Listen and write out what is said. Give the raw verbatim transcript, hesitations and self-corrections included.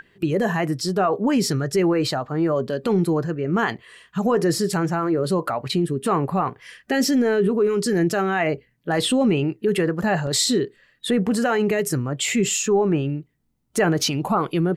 别的孩子知道为什么这位小朋友的动作特别慢，或者是常常有时候搞不清楚状况，但是呢如果用智能障碍来说明又觉得不太合适，所以不知道应该怎么去说明这样的情况，有没有